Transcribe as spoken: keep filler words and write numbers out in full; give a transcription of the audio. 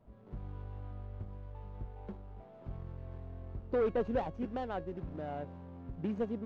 তো এটা ছিল অ্যাচিভমেন্ট, আর যদি ডিসঅ্যাচিভ